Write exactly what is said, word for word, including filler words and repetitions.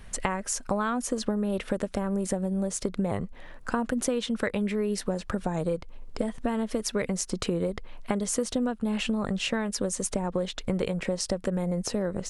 Acts, allowances were made for the families of enlisted men, compensation for injuries was provided, death benefits were instituted, and a system of national insurance was established in the interest of the men in service.